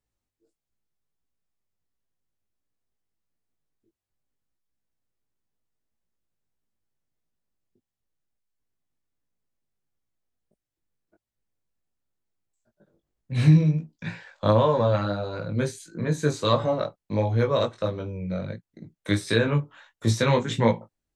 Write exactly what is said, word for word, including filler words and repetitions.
اه ما- ميسي ميسي الصراحة موهبة أكتر من كريستيانو. كريستيانو مفيش مو...